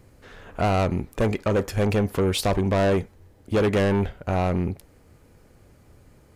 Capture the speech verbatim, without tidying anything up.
Um, thank, I'd like to thank him for stopping by yet again. Um,